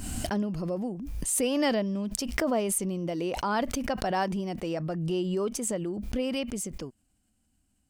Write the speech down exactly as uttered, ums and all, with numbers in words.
ಅನುಭವವು ಸೇನರನ್ನು ಚಿಕ್ಕ ವಯಸ್ಸಿನಿಂದಲೇ ಆರ್ಥಿಕ ಪರಾಧೀನತೆಯ ಬಗ್ಗೆ ಯೋಚಿಸಲು ಪ್ರೇರೇಪಿಸಿತು.